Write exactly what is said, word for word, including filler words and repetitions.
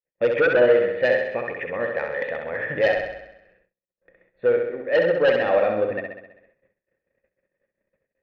Like, good that it says fucking Jamar's down there somewhere. Yeah. So, as of right now, what I'm looking at